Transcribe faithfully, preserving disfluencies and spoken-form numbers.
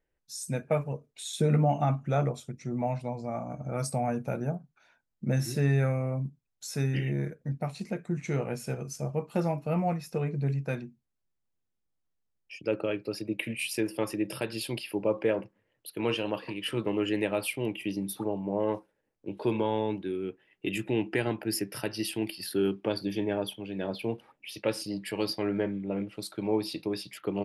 Ce n'est pas vra- seulement un plat lorsque tu le manges dans un restaurant italien, mais Mhm. c'est euh, c'est une partie de la culture et c'est- ça représente vraiment l'historique de l'Italie. Je suis d'accord avec toi, c'est des cultures, c'est, enfin, c'est des traditions qu'il faut pas perdre. Parce que moi, j'ai remarqué quelque chose dans nos générations, on cuisine souvent moins, on commande, euh, et du coup, on perd un peu cette tradition qui se passe de génération en génération. Je sais pas si tu ressens le même, la même chose que moi aussi, toi aussi, tu commandes.